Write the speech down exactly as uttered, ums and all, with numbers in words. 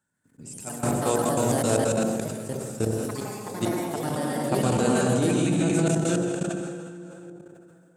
Ich kann dort auch äh, kann man dann die